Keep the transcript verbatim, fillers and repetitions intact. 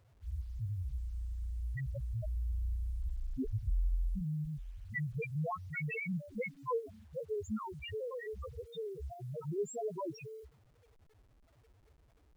With what remains faithful, there is no joy but the soul of the celebration.